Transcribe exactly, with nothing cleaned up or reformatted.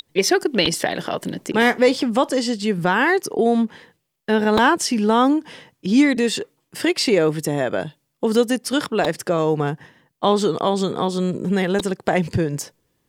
is ook het meest veilige alternatief. Maar weet je, wat is het je waard om een relatie lang hier dus frictie over te hebben? Of dat dit terug blijft komen als een, als een, als een nee, letterlijk pijnpunt?